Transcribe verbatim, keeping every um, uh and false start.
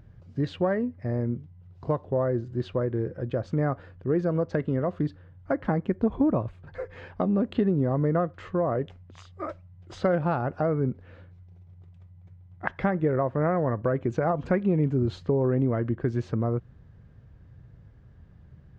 this way and clockwise this way to adjust. Now, the reason I'm not taking it off is I can't get the hood off. I'm not kidding you. I mean, I've tried so, so hard, other than I can't get it off, and I don't want to break it. So I'm taking it into the store anyway because there's some other